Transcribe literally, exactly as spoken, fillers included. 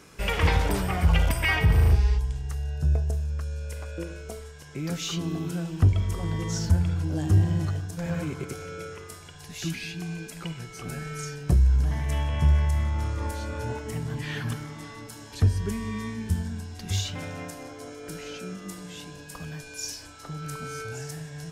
Yoshi, konec let. Tuší, konec let. Přes brýle. Tuší, tuší, tuší, konec, konec let.